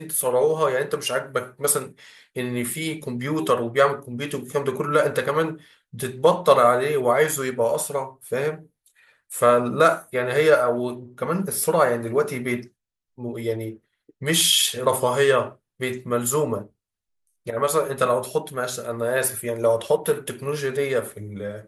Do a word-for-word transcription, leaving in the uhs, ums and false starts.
تصارعوها. يعني انت مش عاجبك مثلا ان في كمبيوتر وبيعمل كمبيوتر والكلام ده كله، لا انت كمان بتتبطر عليه وعايزه يبقى اسرع، فاهم؟ فلا يعني هي، او كمان السرعه يعني دلوقتي بقت م- يعني مش رفاهيه، بقت ملزومه. يعني مثلا انت لو تحط، معلش انا اسف، يعني لو تحط التكنولوجيا دي في